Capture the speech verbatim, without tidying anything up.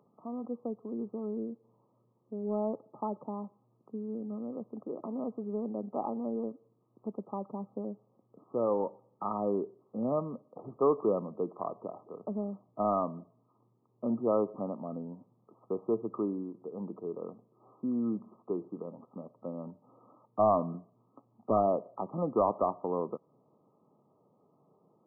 kind of just like leisurely, what podcast do you normally listen to? I know this is random, but I know you're such a podcaster. So I am, historically I'm a big podcaster. Okay. Um, N P R's Planet Money, specifically The Indicator, huge Stacey Vanek Smith fan. Um, but I kind of dropped off a little bit.